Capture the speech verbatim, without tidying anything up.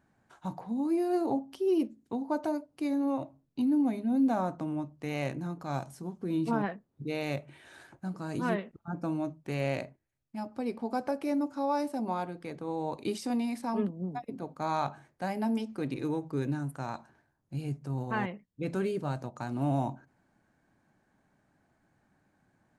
あ、こういう大きい、大型系の犬もいるんだと思って、なんかすごく印象的はい。で、なんかいいはい。なと思って、やっぱり小型犬の可愛さもあるけど、一緒に散歩しうんうん。たりとか、ダイナミックに動く、なんか、えっと、はい。レトリーバーとかの、